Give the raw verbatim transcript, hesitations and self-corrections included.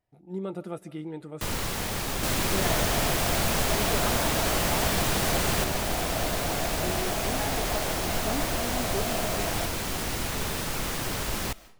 Niemand hatte was dagegen, wenn du was...